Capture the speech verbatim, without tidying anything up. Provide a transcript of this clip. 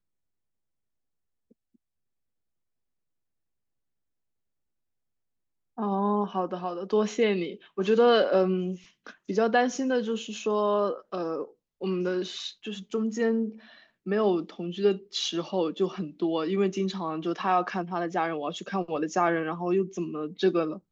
哦，好的好的，多谢你。我觉得，嗯，比较担心的就是说，呃，我们的是就是中间没有同居的时候就很多，因为经常就他要看他的家人，我要去看我的家人，然后又怎么这个了。